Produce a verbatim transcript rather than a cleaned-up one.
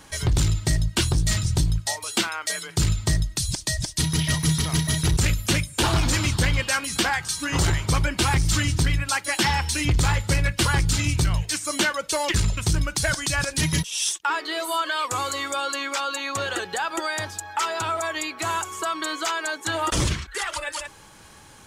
All the time, baby. Tick, tick, boom, hear me banging down these back streets. Loving Black Street, treated like an athlete. Life ain't a track meet. No. It's a marathon, the cemetery that a nigga. I just wanna rollie, rollie, rollie with a dapper ranch. I already got some designer to